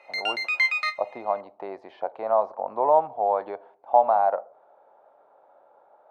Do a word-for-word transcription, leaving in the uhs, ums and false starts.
nyúlt a Tihanyi tézisek. Én azt gondolom, hogy ha már